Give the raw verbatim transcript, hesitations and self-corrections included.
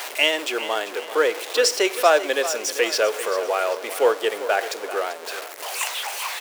and your mind a break, just take five minutes and space out for a while before getting back to the grind.